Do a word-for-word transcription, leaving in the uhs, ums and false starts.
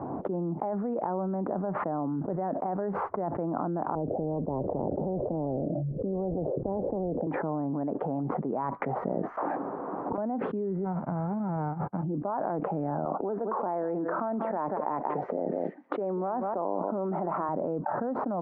taking every element of a film without ever stepping on the arterial backdrop. Personally, he was especially controlling when it came to the actresses. One of Hughes' uh-uh. he bought R K O was acquiring contract actresses. Jane Russell, whom had had a personal